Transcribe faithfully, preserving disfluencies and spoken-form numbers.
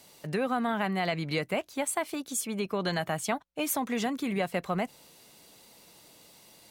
Deux romans ramenés à la bibliothèque, il y a sa fille qui suit des cours de natation et son plus jeune qui lui a fait promettre